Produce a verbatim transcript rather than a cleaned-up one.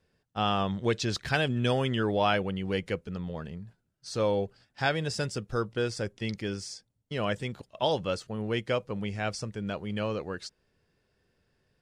um, which is kind of knowing your why when you wake up in the morning. So having a sense of purpose, I think is, you know, I think all of us, when we wake up and we have something that we know that we're